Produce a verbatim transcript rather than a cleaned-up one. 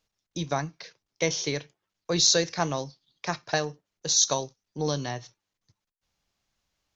Ifanc, gellir, oesoedd canol, capel, ysgol, mlynedd.